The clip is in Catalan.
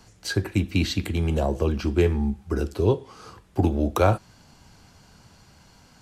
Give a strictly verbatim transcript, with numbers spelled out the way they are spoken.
Sacrifici criminal del jovent bretó provocà